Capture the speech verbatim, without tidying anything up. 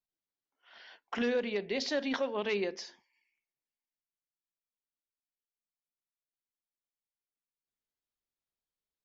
Kleurje dizze rigel read.